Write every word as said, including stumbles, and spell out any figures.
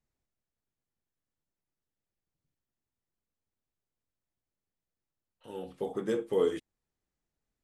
Um pouco depois.